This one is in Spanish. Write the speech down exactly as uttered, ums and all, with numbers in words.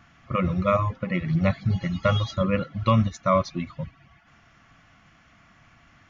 prolongado peregrinaje intentando saber dónde estaba su hijo.